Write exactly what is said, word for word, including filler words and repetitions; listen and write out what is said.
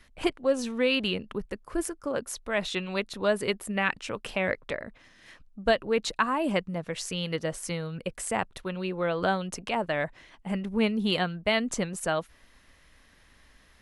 It was radiant with the quizzical expression which was its natural character, but which I had never seen it assume except when we were alone together, and when he unbent himself